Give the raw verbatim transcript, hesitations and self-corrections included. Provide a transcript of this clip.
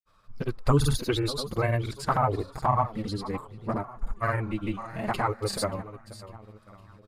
The Toasters is blended style with pop music, rap, R and B, and calypso.